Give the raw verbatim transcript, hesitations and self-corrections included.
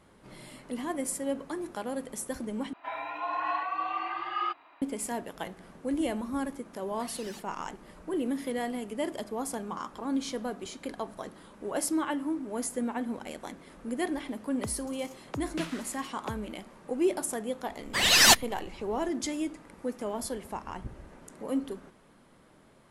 لهذا السبب أنا قررت أستخدم واحدة سابقا، واللي هي مهارة التواصل الفعال، واللي من خلالها قدرت أتواصل مع أقران الشباب بشكل أفضل، وأسمع لهم واستمع لهم أيضا، وقدرنا احنا كلنا سوية نخلق مساحة آمنة وبيئة صديقة لنا من خلال الحوار الجيد والتواصل الفعال. وأنتم